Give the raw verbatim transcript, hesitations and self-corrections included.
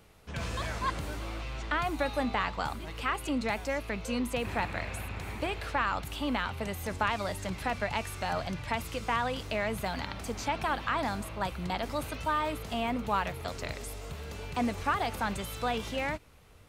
I'm Brooklyn Bagwell, casting director for Doomsday Preppers. Big crowds came out for the Survivalist and Prepper Expo in Prescott Valley, Arizona to check out items like medical supplies and water filters. And the products on display here